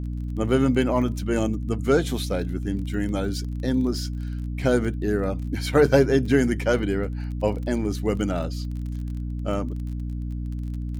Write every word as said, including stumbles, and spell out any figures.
And I've even been honoured to be on the virtual stage with him during those endless COVID era, sorry, during the COVID era of endless webinars. Um,